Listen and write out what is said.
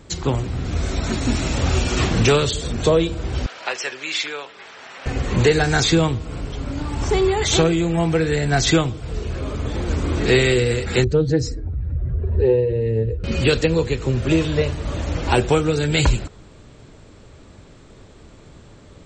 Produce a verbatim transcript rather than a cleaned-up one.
Yo estoy al servicio de la nación. Señor, soy un hombre de nación. Eh, entonces, eh, yo tengo que cumplirle al pueblo de México.